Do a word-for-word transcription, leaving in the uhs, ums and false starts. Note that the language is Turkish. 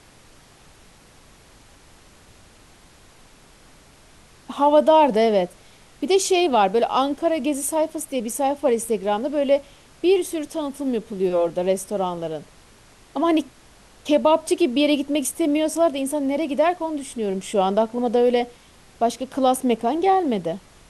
Hava dardı, evet. Bir de şey var, böyle Ankara Gezi sayfası diye bir sayfa var Instagram'da, böyle bir sürü tanıtım yapılıyor orada restoranların. Ama hani kebapçı gibi bir yere gitmek istemiyorsalar da insan nereye gider ki onu düşünüyorum şu anda. Aklıma da öyle başka klas mekan gelmedi.